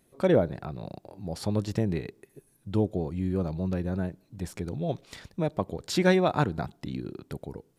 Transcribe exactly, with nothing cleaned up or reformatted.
彼はねあのもうその時点でどうこういうような問題ではないんですけども、でもやっぱこう違いはあるなっていうところ